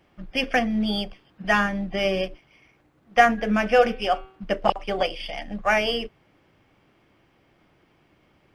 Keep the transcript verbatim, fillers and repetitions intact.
different needs than the than the majority of the population, right?